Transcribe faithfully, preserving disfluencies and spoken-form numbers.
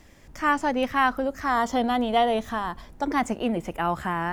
ค่ะสวัสดีค่ะคุณลูกค้าเชิญหน้านี้ได้เลยค่ะต้องการเช็คอินหรือเช็คเอาท์คะ